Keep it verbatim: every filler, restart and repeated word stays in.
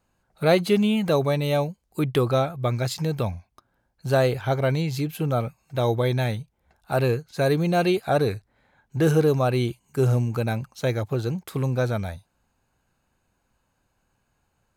राज्योनि दावबायनायाव उद्योगआ बांगासिनो दं, जाय हाग्रानि जिब-जुनार दावबायनाय आरो जारिमिनारि आरो दोहोरोमारि गोहोम गोनां जायगाफोरजों थुलुंगाजानाय।